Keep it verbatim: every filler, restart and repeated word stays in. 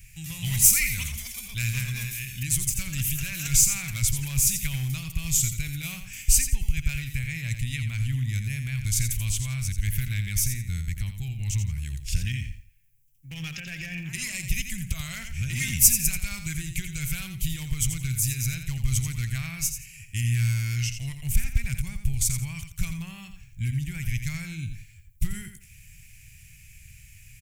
On le sait, là. La, la, la, les auditeurs, les fidèles le savent à ce moment-ci, quand on entend ce thème-là, c'est pour préparer le terrain et accueillir Mario Lyonnais, maire de Sainte-Françoise et préfet de la M R C de Bécancour. Bonjour Mario. Salut. Bon matin la gang. Et agriculteurs oui. et utilisateurs de véhicules de ferme qui ont besoin de diesel, qui ont besoin de gaz. Et euh, on, on fait appel à toi pour savoir comment le milieu agricole peut